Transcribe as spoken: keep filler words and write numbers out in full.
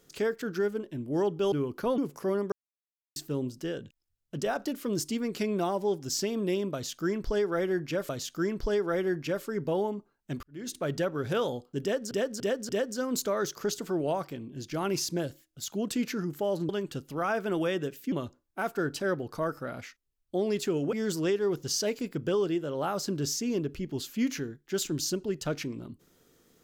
character-driven, and world-building duo Coen of Cronenberg's films did. Adapted from the Stephen King novel of the same name by screenplay writer Jeff by screenplay writer Jeffrey Boehm and produced by Deborah Hill, The Dead, Dead, Dead, Dead Zone stars Christopher Walken as Johnny Smith, a schoolteacher who falls in the building to thrive in a way that few after a terrible car crash, only to awake years later with the psychic ability that allows him to see into people's future just from simply touching them.